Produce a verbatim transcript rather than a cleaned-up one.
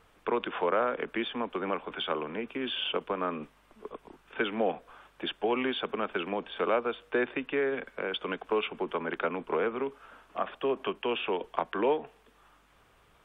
πρώτη φορά επίσημα από τον Δήμαρχο Θεσσαλονίκης, από έναν θεσμό της πόλης, από έναν θεσμό της Ελλάδας, τέθηκε στον εκπρόσωπο του Αμερικανού Προέδρου αυτό το τόσο απλό